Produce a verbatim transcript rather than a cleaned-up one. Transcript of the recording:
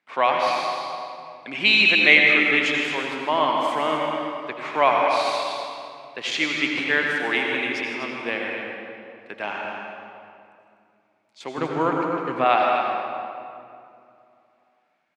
Cross. I mean, he even made provision for his mom from the cross, that she would be cared for even as he hung there to die. So we're to work to provide.